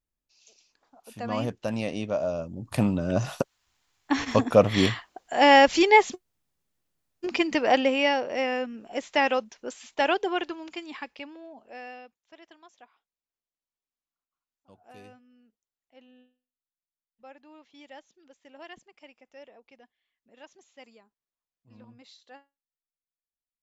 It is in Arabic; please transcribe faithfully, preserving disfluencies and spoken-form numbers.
في تمام. مواهب تانية ايه بقى ممكن آه، افكر فيها؟ آه، في ناس ممكن تبقى اللي هي آم، استعراض، بس استعراض ده برضو ممكن يحكموا آه، فرقة المسرح. اوكي. آم، ال... برضو في رسم، بس اللي هو رسم كاريكاتير او كده، الرسم السريع اللي هو مم. مش